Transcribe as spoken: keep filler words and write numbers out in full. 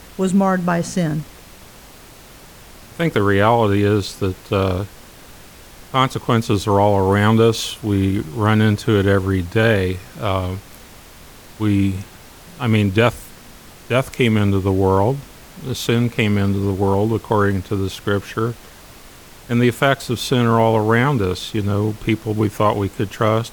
was marred by sin? I think the reality is that uh, consequences are all around us. We run into it every day. Uh, we, I mean, death, death came into the world. The sin came into the world according to the Scripture. And the effects of sin are all around us. You know, people we thought we could trust,